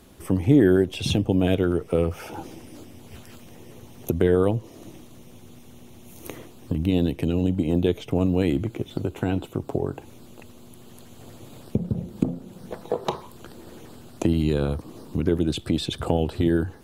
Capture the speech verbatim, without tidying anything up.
From here, it's a simple matter of the barrel. Again, it can only be indexed one way because of the transfer port. The uh, whatever this piece is called here